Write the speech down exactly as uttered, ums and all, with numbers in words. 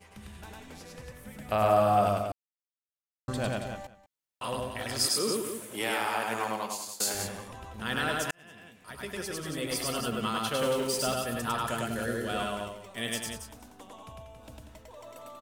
Uh, oh, as a spoof? Yeah, I don't know what else to say. nine out of ten. I think this movie makes fun of the macho stuff in Top Gun very well, and it's...